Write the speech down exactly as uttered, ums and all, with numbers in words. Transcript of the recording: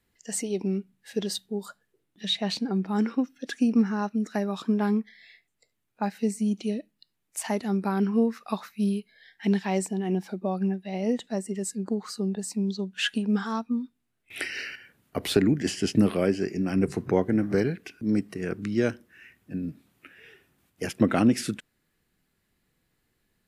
dass sie eben für das Buch Recherchen am Bahnhof betrieben haben, drei Wochen lang, war für sie die Zeit am Bahnhof auch wie eine Reise in eine verborgene Welt, weil sie das im Buch so ein bisschen so beschrieben haben. Absolut ist es eine Reise in eine verborgene Welt, mit der wir in erstmal gar nichts zu tun